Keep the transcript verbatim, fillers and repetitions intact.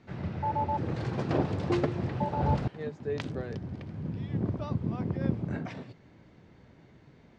Can't stage right. Keep up, fucking.